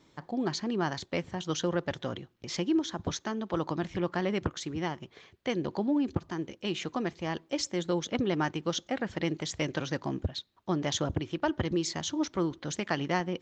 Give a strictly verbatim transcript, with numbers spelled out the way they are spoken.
cunhas animadas pezas do seu repertorio. Seguimos apostando polo comercio local e de proximidade, tendo como un importante eixo comercial estes dous emblemáticos e referentes centros de compras, onde a súa principal premisa son os produtos de calidade